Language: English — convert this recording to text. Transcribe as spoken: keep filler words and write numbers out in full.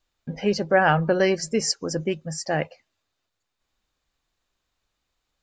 Peter Brown believes this was a big mistake.